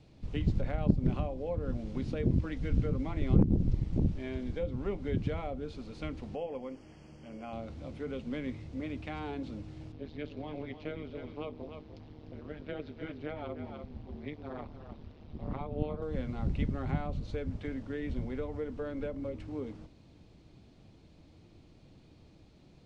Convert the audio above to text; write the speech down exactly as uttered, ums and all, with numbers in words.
heats the house in the hot water, and we save a pretty good bit of money on it. And it does a real good job. This is a central boiler one, and uh, I'm sure there's many, many kinds, and it's just one we chose in Hubble. And it really does a good job of heating our, our hot water and uh, keeping our house at seventy-two degrees, and we don't really burn that much wood.